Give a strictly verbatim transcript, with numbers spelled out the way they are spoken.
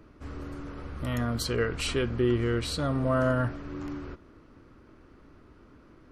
And so here it should be here somewhere.